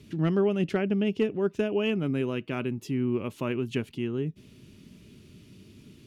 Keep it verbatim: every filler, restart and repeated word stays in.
remember when they tried to make it work that way and then they like got into a fight with Jeff Keighley?